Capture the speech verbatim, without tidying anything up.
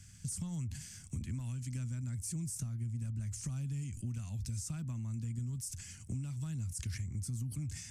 als Frauen. Und immer häufiger werden Aktionstage wie der Black Friday oder auch der Cyber Monday genutzt, um nach Weihnachtsgeschenken zu suchen.